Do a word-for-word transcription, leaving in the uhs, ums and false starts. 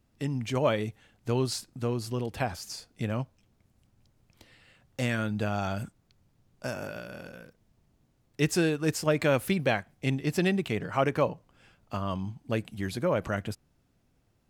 enjoy those those little tests, you know. And uh, uh, it's a it's like a feedback, and it's an indicator how'd it go. Um, like years ago, I practiced